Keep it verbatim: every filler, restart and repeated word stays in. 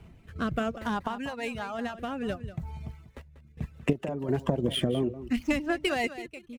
A, pa- a Pablo Veiga. Hola, Pablo. ¿Qué tal? Buenas tardes, Shalom. Eso te iba a decir que aquí